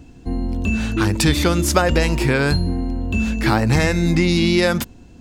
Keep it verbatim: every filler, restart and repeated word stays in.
Ein Tisch und zwei Bänke, kein Handy.